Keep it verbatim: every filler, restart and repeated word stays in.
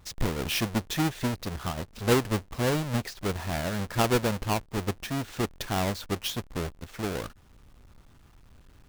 pillows should be two feet in height, laid with clay mixed with hair, and covered on top with the two-foot tiles which support the floor.